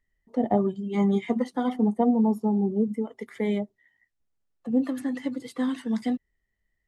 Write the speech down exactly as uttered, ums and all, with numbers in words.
أكتر أوي، يعني أحب أشتغل في مكان منظم وبيدّي وقت كفاية. طب أنت مثلًا تحب تشتغل في مكان